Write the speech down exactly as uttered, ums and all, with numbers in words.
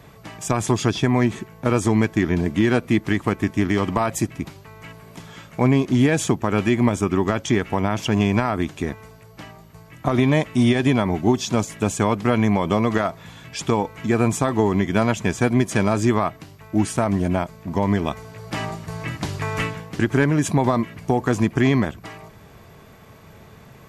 Saslušat ćemo ih, razumeti ili negirati, prihvatiti ili odbaciti. Oni i jesu paradigma za drugačije ponašanje i navike, ali ne i jedina mogućnost da se odbranimo od onoga što jedan sagovornik današnje sedmice naziva usamljena gomila. Pripremili smo vam pokazni primjer.